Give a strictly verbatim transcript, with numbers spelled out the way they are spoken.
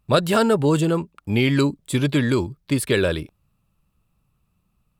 మధ్యాహ్న భోజనం, నీళ్లు, చిరుతిళ్లు తీసుకెళ్ళాలి.